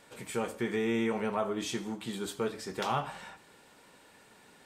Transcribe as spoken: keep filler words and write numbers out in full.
Culture F P V, on viendra voler chez vous, Kill the Spot, et cetera.